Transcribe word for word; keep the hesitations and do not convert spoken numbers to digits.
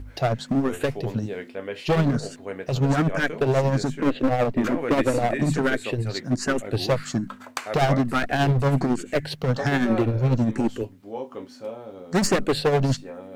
types more effectively. Join us as we unpack the layers of personality that govern our interactions and self-perception, guided by Anne Vogel's expert hand in reading people. This episode is